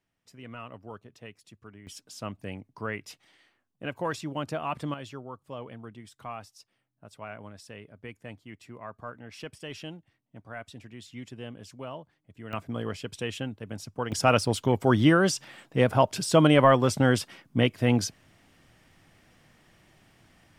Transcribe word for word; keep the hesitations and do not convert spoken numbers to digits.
to the amount of work it takes to produce something great. And of course, you want to optimize your workflow and reduce costs. That's why I want to say a big thank you to our partner, ShipStation, and perhaps introduce you to them as well. If you are not familiar with ShipStation, they've been supporting Side Hustle School for years. They have helped so many of our listeners make things